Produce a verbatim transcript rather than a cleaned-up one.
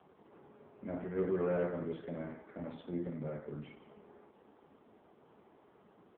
Now if you go to the rack, I'm just going to kind of sweep them backwards.